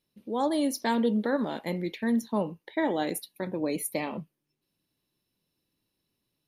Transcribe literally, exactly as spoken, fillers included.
Wally is found in Burma and returns home paralyzed from the waist down.